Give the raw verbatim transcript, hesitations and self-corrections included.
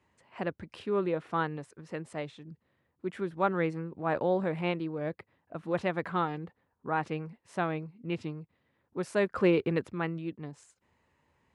had a peculiar fineness of sensation, which was one reason why all her handiwork, of whatever kind, writing, sewing, knitting, was so clear in its minuteness.